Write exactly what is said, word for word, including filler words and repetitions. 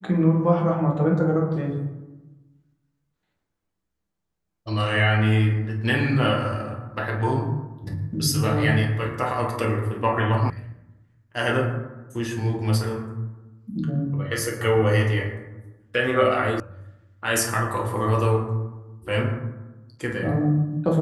ممكن نقول بحر أحمر. طب أنت جربت إيه؟ انا يعني الاتنين آه، بحبهم. بس بقى يعني جميل. برتاح اكتر في البحر الاحمر. اهدى، مفيهوش موج مثلا. جميل. وبحس الجو هادي يعني. تاني بقى عايز عايز حركة وفرهدة و- فاهم كده يعني. أنا متفق